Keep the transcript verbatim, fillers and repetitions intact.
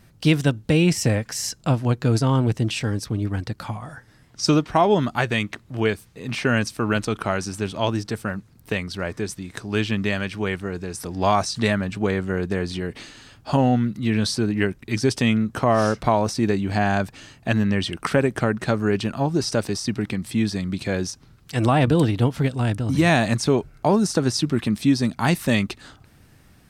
give the basics of what goes on with insurance when you rent a car. So the problem, I think, with insurance for rental cars is there's all these different things, right? There's the collision damage waiver, there's the loss damage waiver, there's your home, you know, so your existing car policy that you have, and then there's your credit card coverage, and all this stuff is super confusing because... And liability, don't forget liability. Yeah, and so all this stuff is super confusing. I think